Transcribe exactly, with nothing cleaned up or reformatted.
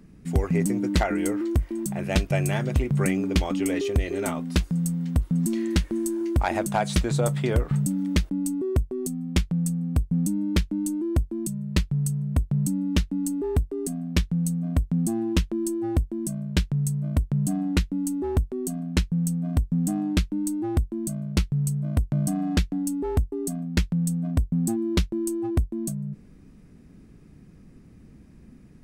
before hitting the carrier, and then dynamically bring the modulation in and out. I have patched this up here.